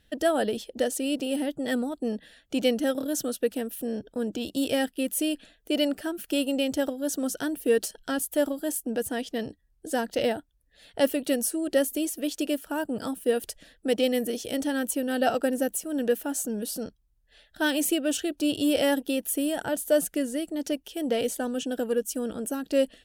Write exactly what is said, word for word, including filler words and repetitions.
Bedauerlich, dass sie die Helden ermorden, die den Terrorismus bekämpfen, und die I R G C, die den Kampf gegen den Terrorismus anführt, als Terroristen bezeichnen, sagte er. Er fügte hinzu, dass dies wichtige Fragen aufwirft, mit denen sich internationale Organisationen befassen müssen. Raisi beschrieb die I R G C als das gesegnete Kind der Islamischen Revolution und sagte,